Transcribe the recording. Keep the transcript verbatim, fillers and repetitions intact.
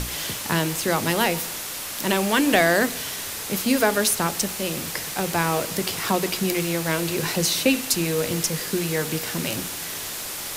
um, throughout my life. And I wonder if you've ever stopped to think about the, how the community around you has shaped you into who you're becoming.